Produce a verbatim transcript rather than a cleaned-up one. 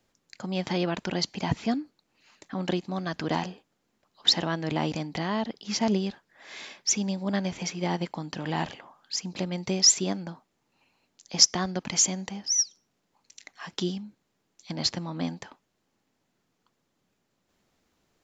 Comienza a llevar tu respiración a un ritmo natural, observando el aire entrar y salir sin ninguna necesidad de controlarlo, simplemente siendo, estando presentes aquí, en este momento.